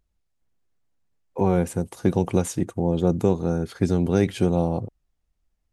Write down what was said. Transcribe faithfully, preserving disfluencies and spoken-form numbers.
Ouais, c'est un très grand classique. Moi, j'adore euh, Prison Break. Je la,